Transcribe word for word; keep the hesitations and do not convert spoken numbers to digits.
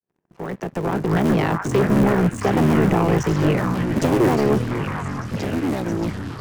report that the Rod Reniak saved more than seven hundred dollars a year. Don't let her